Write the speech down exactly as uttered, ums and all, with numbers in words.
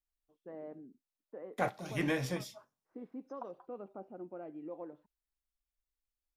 Eh, cartagineses. Bueno, sí, sí, todos, todos pasaron por allí. Luego los